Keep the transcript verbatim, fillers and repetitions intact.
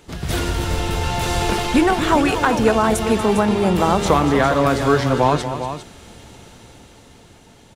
You know how we idealize people when we're in love? So I'm the idolized version of Oz?